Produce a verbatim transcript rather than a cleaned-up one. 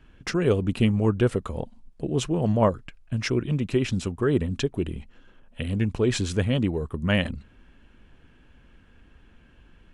The trail became more difficult, but was well marked and showed indications of great antiquity, and in places the handiwork of man.